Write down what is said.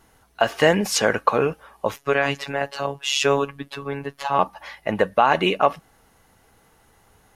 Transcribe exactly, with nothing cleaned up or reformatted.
A thin circle of bright metal showed between the top and the body of